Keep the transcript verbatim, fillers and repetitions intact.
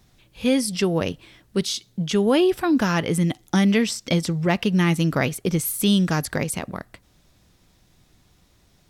His joy, which joy from God is an under, is recognizing grace. It is seeing God's grace at work.